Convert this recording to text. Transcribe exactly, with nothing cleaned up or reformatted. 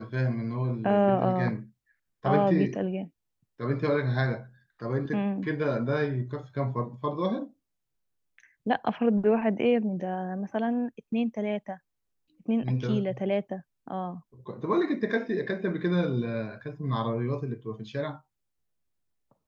انت فاهم ان هو اه البيتا اه الجامد. طب اه انت بيتا الجيم. طب انت اقول لك حاجه. طب انت مم. كده ده يكفي كام فرد؟ فرد واحد؟ لا، فرد واحد ايه يا ابني؟ ده مثلا اتنين تلاتة، اتنين اتنين اكيلة تلاته. تلاتة. اه. طب اقول لك، انت اكلت اكلت قبل كده ال- اكلت من العربيات اللي بتبقى في الشارع؟